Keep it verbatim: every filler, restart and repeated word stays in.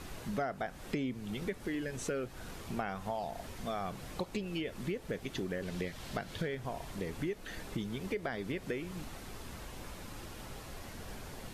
và bạn tìm những cái freelancer mà họ uh, có kinh nghiệm viết về cái chủ đề làm đẹp, bạn thuê họ để viết, thì những cái bài viết đấy